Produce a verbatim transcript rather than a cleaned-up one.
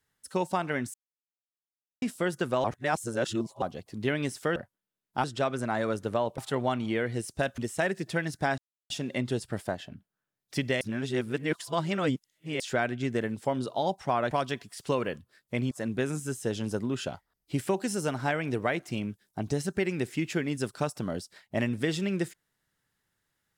Its co-founder and C E O first developed the project during his first his job as an iOS developer. After one year, his pet decided to turn his passion into his profession. Today, a strategy that informs all product project exploded and he's and business decisions at Lusha. He focuses on hiring the right team, anticipating the future needs of customers, and envisioning the